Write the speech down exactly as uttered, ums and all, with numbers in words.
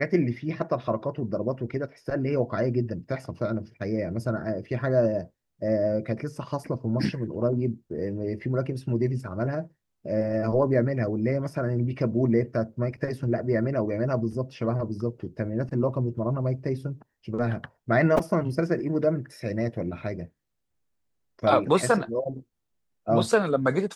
الحاجات اللي فيه حتى الحركات والضربات وكده تحسها ان هي واقعيه جدا بتحصل فعلا في الحقيقه. يعني مثلا آه، في حاجه آه، كانت لسه حاصله في الماتش من قريب، آه، في ملاكم اسمه ديفيس عملها. آه، هو بيعملها، واللي هي مثلا البيكا بول اللي هي بتاعت مايك تايسون، لا بيعملها وبيعملها بالظبط شبهها بالظبط، والتمرينات اللي هو كان بيتمرنها مايك تايسون شبهها، مع ان اصلا مسلسل ايبو ده من التسعينات ولا حاجه. آه بص فتحس انا ان هو. بص اه. انا لما جيت